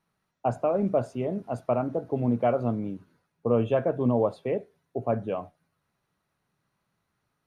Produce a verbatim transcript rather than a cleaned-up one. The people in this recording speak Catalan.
Estava impacient esperant que et comunicares amb mi, però ja que tu no ho has fet, ho faig jo.